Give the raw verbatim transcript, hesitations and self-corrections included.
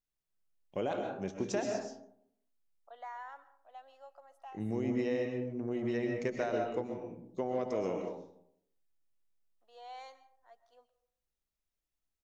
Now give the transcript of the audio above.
Hola, ¿me escuchas? Hola, hola amigo, ¿cómo estás? Muy bien, muy bien. ¿Qué tal? ¿Cómo, cómo va todo? Bien, aquí un